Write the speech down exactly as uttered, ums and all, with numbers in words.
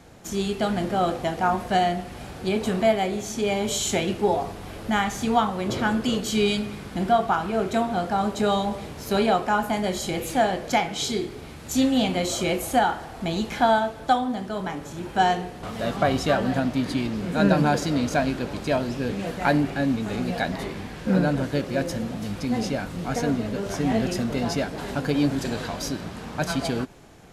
机都能够得高分，也准备了一些水果。那希望文昌帝君能够保佑中和高中所有高三的学测战士，今年的学测每一科都能够满级分。来拜一下文昌帝君，那让他心灵上一个比较一个安安宁的一个感觉。 那让他可以比较沉冷静一下，啊，身体的身体的沉淀一下，他可以应付这个考试，他祈求